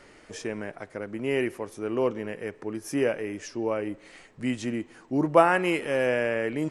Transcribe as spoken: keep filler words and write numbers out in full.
Insieme a carabinieri, forze dell'ordine e polizia e i suoi vigili urbani. Eh,